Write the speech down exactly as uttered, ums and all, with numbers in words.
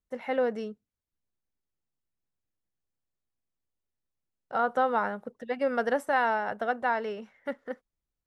الحلوة دي. اه طبعا كنت باجي من المدرسة اتغدى عليه.